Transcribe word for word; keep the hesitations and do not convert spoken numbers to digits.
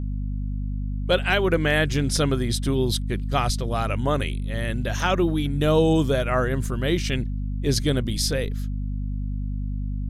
But I would imagine some of these tools could cost a lot of money. And how do we know that our information is going to be safe?